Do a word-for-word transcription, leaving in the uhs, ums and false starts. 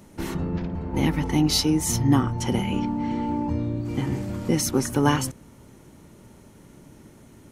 Everything she's not today. And this was the last